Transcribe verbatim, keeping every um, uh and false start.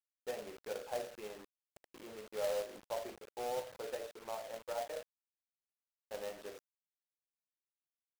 then you've got to paste in the image U R L that you copied before, quotation mark and bracket, and then just